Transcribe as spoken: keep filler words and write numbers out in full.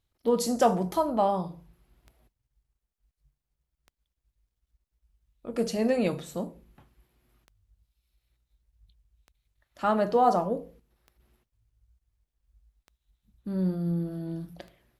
너 진짜 못한다. 왜 이렇게 재능이 없어? 다음에 또 하자고? 음,